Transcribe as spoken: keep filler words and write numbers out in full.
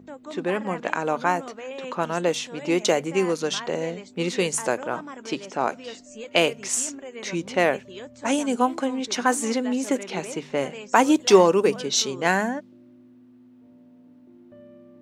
یوتیوبر مورد علاقت تو کانالش ویدیو جدیدی گذاشته، میری تو اینستاگرام، تیک تاک، اکس، توییتر و یه نگاه می‌کنی می‌بینی چقدر زیر میزت کثیفه. بعد یه جارو بکشی، نه؟